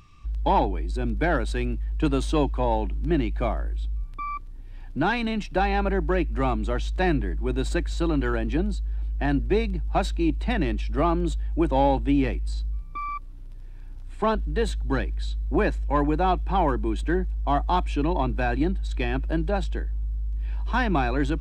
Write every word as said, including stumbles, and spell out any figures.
always embarrassing to the so-called mini cars. nine inch diameter brake drums are standard with the six-cylinder engines, and big, husky ten inch drums with all V eights. Front disc brakes, with or without power booster, are optional on Valiant, Scamp, and Duster. High milers